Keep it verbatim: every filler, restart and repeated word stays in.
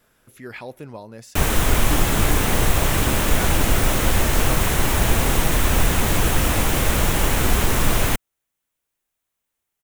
for your health and wellness.